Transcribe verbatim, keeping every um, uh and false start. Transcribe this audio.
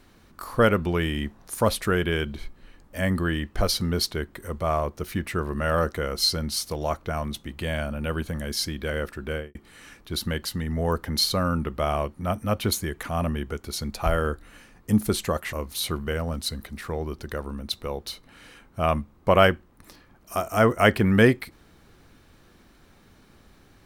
incredibly frustrated, angry, pessimistic about the future of America since the lockdowns began, and everything I see day after day just makes me more concerned about not, not just the economy, but this entire infrastructure of surveillance and control that the government's built. Um, but I, I, I can make